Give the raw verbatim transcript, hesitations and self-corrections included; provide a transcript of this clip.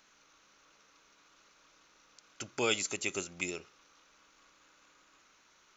тупая дискотека сбер